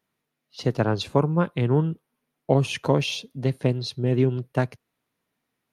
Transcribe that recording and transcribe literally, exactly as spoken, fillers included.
Se transforma en un Oshkosh Defense Medium Tank.